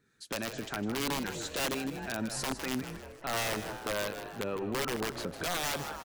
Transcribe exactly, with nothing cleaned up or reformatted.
spend extra time reading or studying um, something of the, the Word or works of God,